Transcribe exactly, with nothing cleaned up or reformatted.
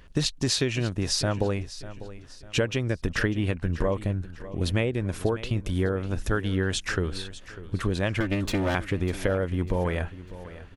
This decision of the Assembly, judging that the treaty had been broken, was made in the fourteenth year of the Thirty Years' Truce, which was entered into after the affair of Euboea.